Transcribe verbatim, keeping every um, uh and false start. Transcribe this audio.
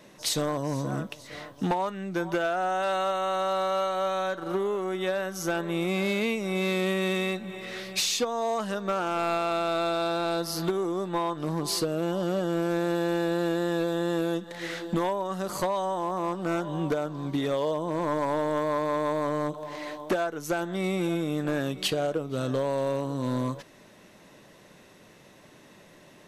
چاک مانده در روی زمین، شاه مظلومان حسین. نوح خوانندم بیا در زمین کربلا.